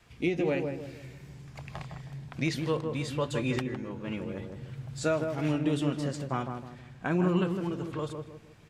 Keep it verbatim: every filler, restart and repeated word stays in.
Either way, these flo these floats are easy to remove anyway. So I'm gonna do is I'm gonna test the pump. I'm gonna lift one of the floats